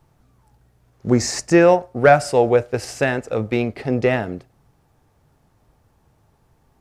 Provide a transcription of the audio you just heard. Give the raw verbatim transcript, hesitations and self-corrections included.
We still wrestle with the sense of being condemned.